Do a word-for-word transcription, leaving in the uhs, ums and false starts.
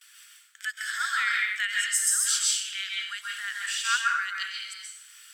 The color that is associated with that chakra is